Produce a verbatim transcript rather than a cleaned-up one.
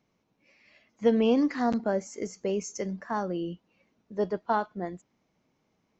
The main campus is based in Cali, the department's